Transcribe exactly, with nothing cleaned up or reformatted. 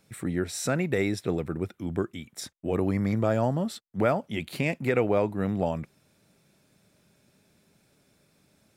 for your sunny days delivered with Uber Eats. What do we mean by almost? Well, you can't get a well-groomed lawn